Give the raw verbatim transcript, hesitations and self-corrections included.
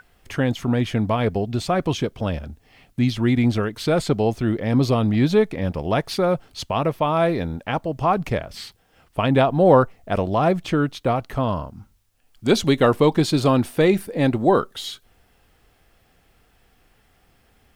Transformation Bible Discipleship Plan. These readings are accessible through Amazon Music and Alexa, Spotify, and Apple Podcasts. Find out more at alive church dot com. This week our focus is on faith and works.